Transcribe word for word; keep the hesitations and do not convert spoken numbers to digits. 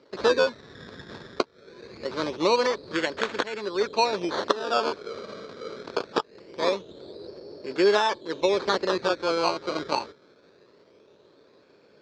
The trigger is when he's moving it, he's anticipating the recoil, he's scared of it. Okay? You do that, your bullet's not going to touch where you're on the top.